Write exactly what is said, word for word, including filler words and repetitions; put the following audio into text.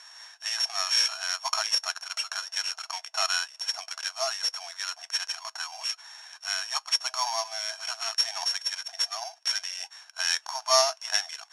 Jest nasz wokalista, który przy okazji dzierży taką gitarę i coś tam wygrywa. Jest to mój wieloletni przyjaciel Mateusz. I oprócz tego mamy rewelacyjną sekcję rytmiczną, czyli Kuba i Emil.